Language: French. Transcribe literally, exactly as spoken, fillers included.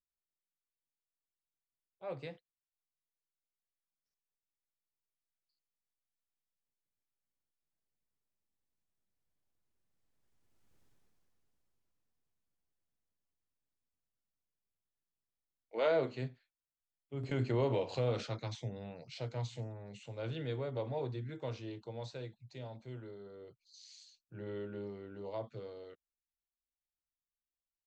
Ah, ok. Ouais, ok. Ok, ok, ouais, bah après, euh, chacun son, chacun son, son avis. Mais ouais, bah moi, au début, quand j'ai commencé à écouter un peu le, le, le, le rap, euh,